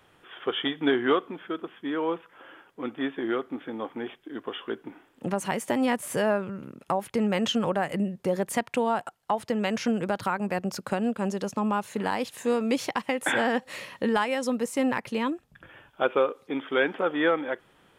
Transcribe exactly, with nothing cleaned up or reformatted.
Verschiedene Hürden für das Virus und diese Hürden sind noch nicht überschritten. Was heißt denn jetzt, äh, auf den Menschen oder in der Rezeptor auf den Menschen übertragen werden zu können? Können Sie das nochmal vielleicht für mich als äh, Laie so ein bisschen erklären? Also Influenzaviren